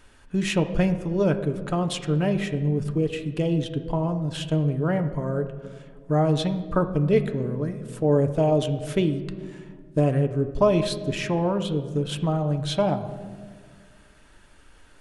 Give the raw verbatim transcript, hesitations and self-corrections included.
Who shall paint the look of consternation with which he gazed upon the stony rampart, rising perpendicularly for a thousand feet, that had replaced the shores of the smiling south?